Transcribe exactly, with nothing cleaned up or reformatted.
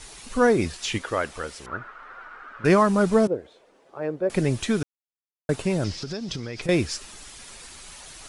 "Praised," she cried presently. "They are my brothers. I am beckoning to them as I can for them to make haste."